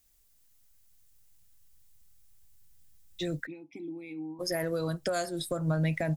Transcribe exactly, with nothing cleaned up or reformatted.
Yo creo que el huevo, o sea, el huevo en todas sus formas me encanta.